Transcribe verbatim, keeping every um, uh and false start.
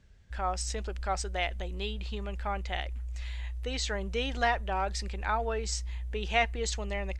because, simply because of that. They need human contact. These are indeed lap dogs and can always be happiest when they're in the